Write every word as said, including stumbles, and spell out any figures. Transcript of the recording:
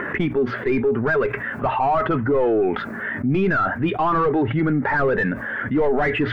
people's fabled relic, the heart of gold. Mina, the honorable human paladin, your righteous